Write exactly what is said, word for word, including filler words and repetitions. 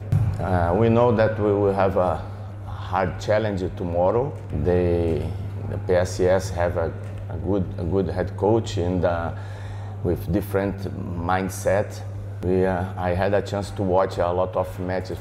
Uh, we know that we will have a hard challenge tomorrow. The, the P S S have a, a, good, a good head coach and uh, with different mindset. We, uh, I had a chance to watch a lot of matches